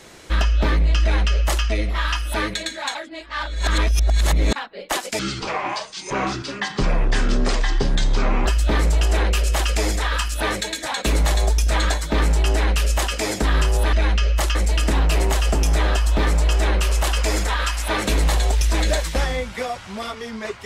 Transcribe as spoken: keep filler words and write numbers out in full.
Mommy, make it